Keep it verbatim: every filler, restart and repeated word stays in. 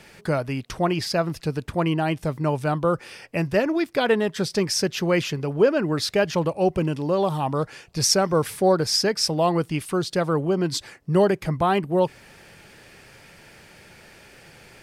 Uh, the twenty-seventh to the twenty-ninth of November. And then we've got an interesting situation. The women were scheduled to open in Lillehammer December fourth to sixth, along with the first ever women's Nordic Combined World